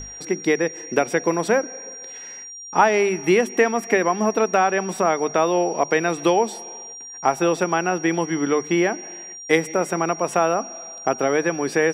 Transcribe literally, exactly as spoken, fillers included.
que quiere darse a conocer. Hay diez temas que vamos a tratar, hemos agotado apenas dos. Hace dos semanas vimos bibliología, esta semana pasada a través de Moisés